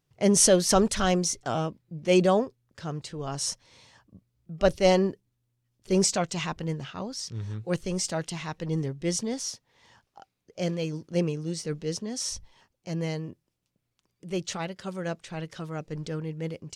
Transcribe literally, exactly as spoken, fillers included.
And so sometimes uh, they don't come to us, but then things start to happen in the house, mm-hmm. or things start to happen in their business, and they they may lose their business, and then they try to cover it up, try to cover up, and don't admit it